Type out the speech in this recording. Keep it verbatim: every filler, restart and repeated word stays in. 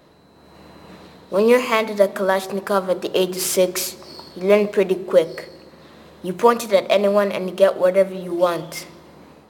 When you're handed a Kalashnikov at the age of six, you learn pretty quick. You point it at anyone and you get whatever you want.